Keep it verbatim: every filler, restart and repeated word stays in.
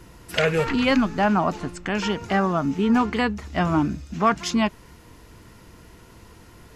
I jednog dana otac kaže, evo vam vinograd, evo vam voćnjak.